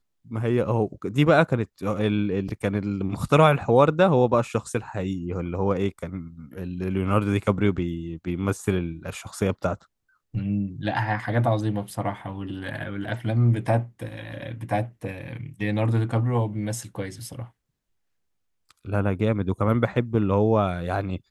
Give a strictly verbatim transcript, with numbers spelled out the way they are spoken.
ما هي اهو دي بقى كانت ال- اللي كان المخترع الحوار ده هو بقى الشخص الحقيقي، هو اللي هو ايه، كان ال- ليوناردو دي كابريو بي بيمثل ال- الشخصية بتاعته. مم، لا، حاجات عظيمة بصراحة. وال... والأفلام بتاعت بتاعت ليوناردو دي كابريو هو بيمثل كويس بصراحة. لا لا جامد، وكمان بحب اللي هو يعني